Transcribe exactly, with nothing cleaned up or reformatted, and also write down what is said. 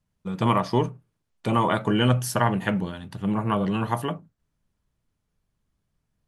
تامر عاشور. انا وقع كلنا الصراحه بنحبه يعني، انت فاهم، رحنا حضرنا له حفله.